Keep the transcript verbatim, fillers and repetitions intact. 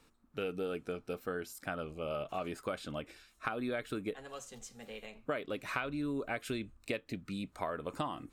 the, the like the, the first kind of uh, obvious question, like how do you actually get, and the most intimidating, right? Like how do you actually get to be part of a con?